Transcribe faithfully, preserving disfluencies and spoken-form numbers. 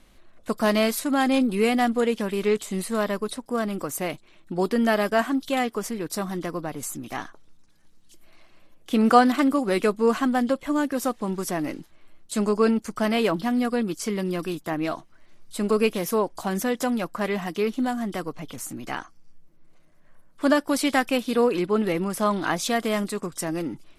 북한의 수많은 유엔 안보리 결의를 준수하라고 촉구하는 것에 모든 나라가 함께할 것을 요청한다고 말했습니다. 김건 한국 외교부 한반도 평화교섭 본부장은 중국은 북한에 영향력을 미칠 능력이 있다며 중국이 계속 건설적 역할을 하길 희망한다고 밝혔습니다. 후나코시 다케히로 일본 외무성 아시아 대양주 국장은